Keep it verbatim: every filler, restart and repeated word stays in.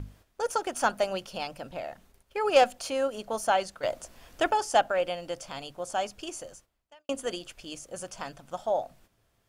Let's look at something we can compare. Here we have two equal-sized grids. They're both separated into ten equal-sized pieces. That means that each piece is a tenth of the whole.